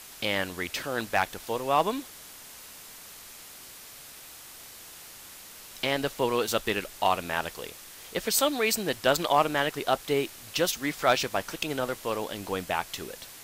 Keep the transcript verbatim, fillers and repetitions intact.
and return back to photo album. And the photo is updated automatically. If for some reason that doesn't automatically update, just refresh it by clicking another photo and going back to it.